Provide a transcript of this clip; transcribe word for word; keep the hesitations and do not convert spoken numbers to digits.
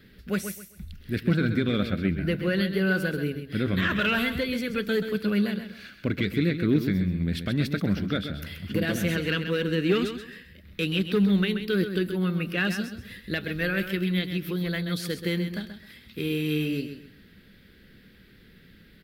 Pues... Después del entierro de la sardina. Después del entierro de la sardina. Pero, es ah, pero la gente allí siempre está dispuesta a bailar. Porque Celia Cruz en España está como en su casa. Gracias al gran poder de Dios, en estos momentos estoy como en mi casa. La primera vez que vine aquí fue en el año setenta. Eh,